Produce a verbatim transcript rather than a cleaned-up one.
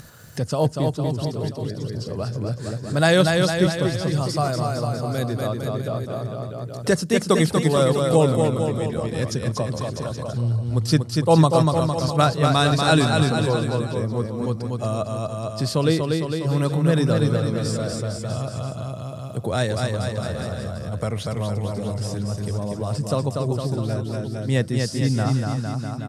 Tiedätkö, oppii tutustusta vähän. Mä näin joskus TikTokissa ihan sairaan meditaatio. Tiedätkö, TikTokissa tulee joku kolme miljoonaa, et se katsoa sitä. Mut sit on mä katsoa, ja mä en niistä älynyt. Mut siis oli joku meditaatio, missä joku äijä ja perustaa rauhallisesti silmät kivalla. Sit se alkoi puhua silleen, mieti sinä.